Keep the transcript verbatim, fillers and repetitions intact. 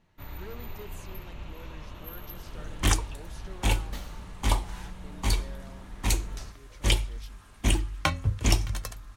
really did seem like the Oilers were just starting to post around back in the barrel into a transition.